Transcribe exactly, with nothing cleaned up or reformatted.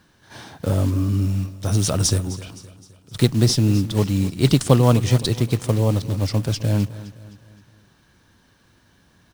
Ähm, das ist alles sehr gut. Es geht ein bisschen so die Ethik verloren, die Geschäftsethik geht verloren, das muss man schon feststellen.